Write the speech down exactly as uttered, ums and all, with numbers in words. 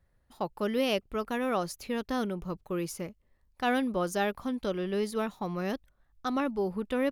সকলোৱে এক প্ৰকাৰৰ অস্থিৰতা অনুভৱ কৰিছে কাৰণ বজাৰখন তললৈ যোৱাৰ সময়ত আমাৰ বহুতৰে